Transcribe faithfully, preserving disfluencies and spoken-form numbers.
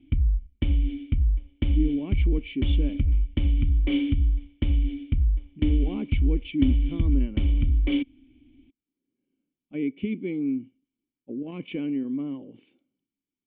Do you watch what you say? Do you watch what you comment on? Are you keeping a watch on your mouth?